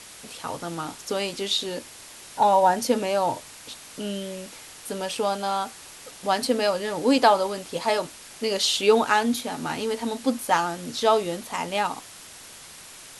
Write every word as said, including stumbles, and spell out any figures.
调的嘛，所以就是哦完全没有，嗯，怎么说呢，完全没有这种味道的问题，还有那个食用安全嘛，因为他们不脏，你知道原材料。